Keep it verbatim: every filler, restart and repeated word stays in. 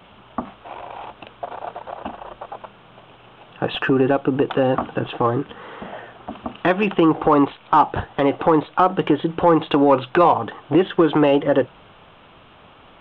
I screwed it up a bit there, that's fine. Everything points up, and it points up because it points towards God. This was made at a